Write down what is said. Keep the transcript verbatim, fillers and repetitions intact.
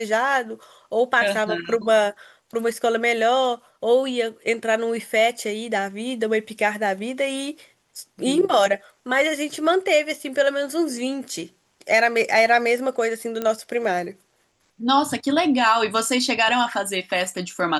planejado, ou passava para Aham. uma, para uma escola melhor, ou ia entrar num IFET aí da vida, uma Epicar da vida e ir Sim. embora. Mas a gente manteve, assim, pelo menos uns vinte. Era, a me- era a mesma coisa, assim, do nosso primário. Nossa, que legal! E vocês chegaram a fazer festa de formatura?